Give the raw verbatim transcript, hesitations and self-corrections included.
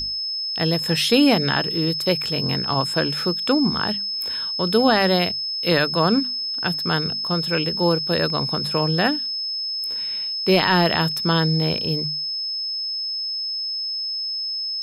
eller försenar utvecklingen av följdsjukdomar. Och då är det ögon, att man kontroll- går på ögonkontroller. Det är att man inte